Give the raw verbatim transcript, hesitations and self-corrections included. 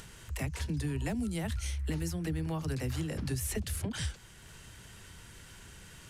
de Lamounière, la maison des mémoires de la ville de Sept-Fonds.